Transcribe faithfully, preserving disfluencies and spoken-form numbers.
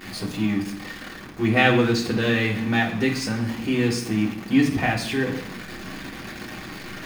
of youth. We have with us today Matt Dixon. He is the youth pastor at